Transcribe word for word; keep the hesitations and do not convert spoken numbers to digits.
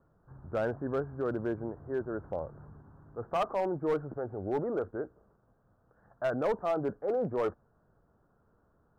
Dynasty versus Joy Division, here's the response. The Stockholm Joy suspension will be lifted. At no time did any Joy